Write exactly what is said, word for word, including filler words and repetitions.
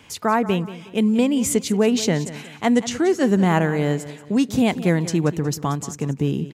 describing in many situations. And the truth of the matter is, we can't guarantee what the response is going to be.